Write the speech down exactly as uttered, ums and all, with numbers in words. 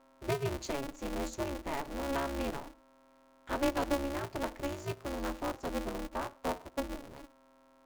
De Vincenzi nel suo interno la ammirò. Aveva dominato la crisi con una forza di volontà poco comune.